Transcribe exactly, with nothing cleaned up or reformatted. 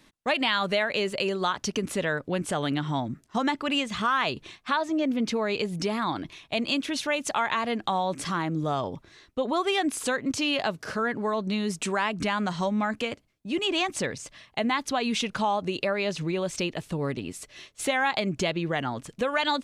Right now, there is a lot to consider when selling a home. Home equity is high, housing inventory is down, and interest rates are at an all-time low. But will the uncertainty of current world news drag down the home market? You need answers, and that's why you should call the area's real estate authorities. Sarah and Debbie Reynolds. The Reynolds